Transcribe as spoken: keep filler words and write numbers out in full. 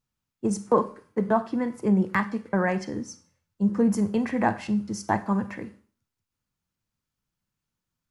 His book, The Documents in the Attic Orators, includes an introduction to stichometry.